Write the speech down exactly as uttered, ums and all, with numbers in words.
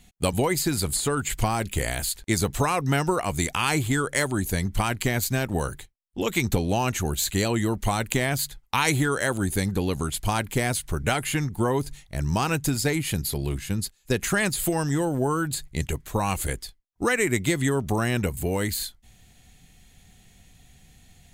The Voices of Search podcast is a proud member of the I Hear Everything podcast network. Looking to launch or scale your podcast? I Hear Everything delivers podcast production, growth, and monetization solutions that transform your words into profit. Ready to give your brand a voice?